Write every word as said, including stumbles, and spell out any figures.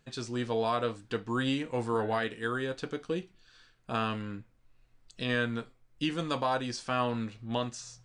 Branches leave a lot of debris over a wide area typically. Um, and even the bodies found months